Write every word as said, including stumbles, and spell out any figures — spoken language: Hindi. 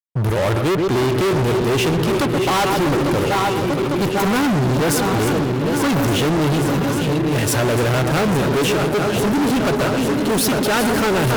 ब्रॉडवे प्ले के निर्देशन की तो बात ही मत करो। इतना नीरस प्ले, कोई विजन नहीं। ऐसा लग रहा था निर्देशक को खुद नहीं पता कि उसे क्या दिखाना है।